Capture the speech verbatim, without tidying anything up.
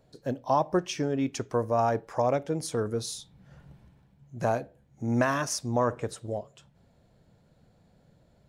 an opportunity to provide product and service that mass markets want.